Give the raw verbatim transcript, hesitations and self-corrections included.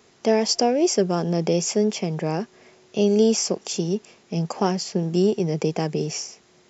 there are stories about Nadasen Chandra Eng Lee Seok Chee and Kwa Soon Bee in the database